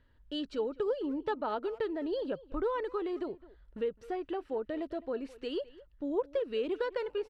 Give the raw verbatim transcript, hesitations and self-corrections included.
ఈ చోటు ఇంత బాగుంటుందని ఎప్పుడూ అనుకోలేదు. వెబ్సైట్లో ఫోటోలతో పోలిస్తే పూర్తి వేరుగా కనిపిస్తోంది!